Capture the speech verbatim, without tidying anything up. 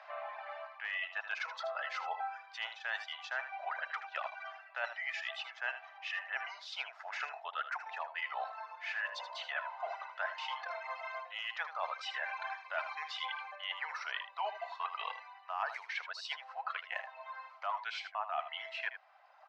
对人的生存来说，金山银山固然重要，但绿水青山是人民幸福生活的重要内容，是金钱不能代替的。你挣到了钱，但空气、饮用水都不合格，哪有什么幸福可言？党的十八大明确。